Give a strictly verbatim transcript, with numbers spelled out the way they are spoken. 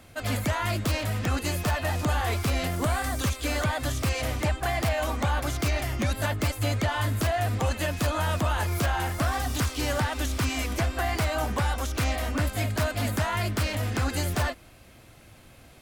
Зайки, люди ставят лайки, ладушки, ладушки, пепели у бабушки, льются песни, танцы, будем целоваться. Ладушки, ладушки, где были у бабушки, мы в тиктоке зайки, люди ставят